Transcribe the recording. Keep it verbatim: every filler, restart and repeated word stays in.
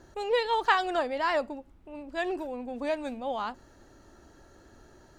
มึงช่วยเข้าข้างกูหน่อยไม่ได้หรอกูมึงเพื่อนกูกูเพื่อนมึงปะวะ